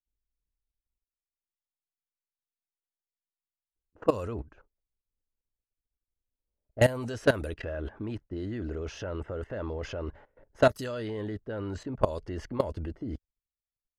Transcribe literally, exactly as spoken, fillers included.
Förord. En decemberkväll, mitt i julruschen för fem år sedan, satt jag i en liten sympatisk matbutik